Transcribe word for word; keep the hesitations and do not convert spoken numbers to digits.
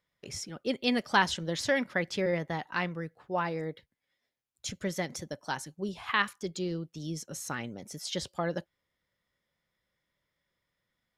You know, in, in a classroom, there's certain criteria that I'm required to present to the class. Like, we have to do these assignments. It's just part of the